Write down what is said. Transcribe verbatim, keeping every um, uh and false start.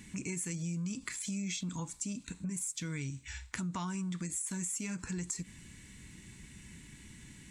is a unique fusion of deep mystery combined with socio-political